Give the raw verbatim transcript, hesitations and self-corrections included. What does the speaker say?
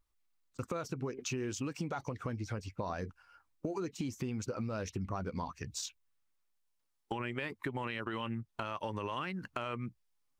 The first of which is looking back on twenty twenty-five, what were the key themes that emerged in private markets? Morning, Mick. Good morning, everyone uh, on the line. Um,